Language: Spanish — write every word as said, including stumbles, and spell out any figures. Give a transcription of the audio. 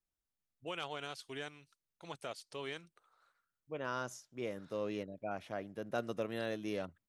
Buenas, buenas, Julián. ¿Cómo estás? ¿Todo bien? Buenas, bien, todo bien acá ya, intentando terminar el día.